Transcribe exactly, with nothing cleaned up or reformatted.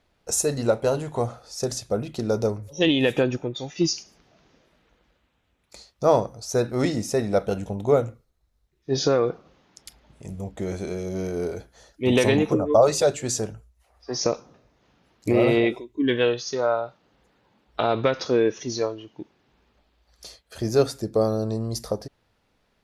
Celle, il a perdu quoi. Celle, c'est pas lui qui l'a down. Celle, il a perdu contre son fils. Non, celle, oui, celle, il a perdu contre Gohan. C'est ça, ouais. Et donc, euh, euh, Mais il donc a Son gagné Goku contre n'a pas Goku. réussi à tuer celle. C'est ça. Voilà. Mais Goku, il avait réussi à, à battre euh, Freezer, du coup. Freezer, c'était pas un ennemi stratégique.